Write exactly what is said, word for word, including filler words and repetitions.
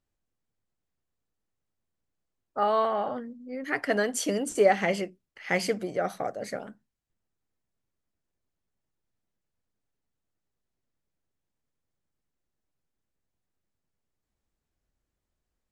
哦，因为它可能情节还是还是比较好的，是吧？